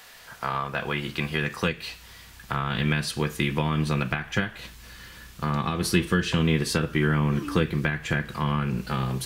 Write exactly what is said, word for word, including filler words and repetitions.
Uh, that way he can hear the click uh, and mess with the volumes on the backtrack. Uh, obviously, first you'll need to set up your own click and backtrack on um,